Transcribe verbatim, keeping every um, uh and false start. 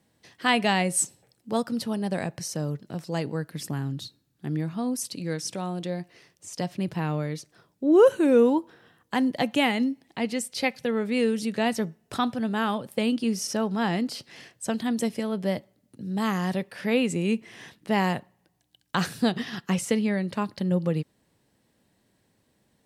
Hi guys, welcome to another episode of Lightworkers Lounge. I'm your host, your astrologer, Stephanie Powers. Woohoo! And again, I just checked the reviews. You guys are pumping them out. Thank you so much. Sometimes I feel a bit mad or crazy that I sit here and talk to nobody.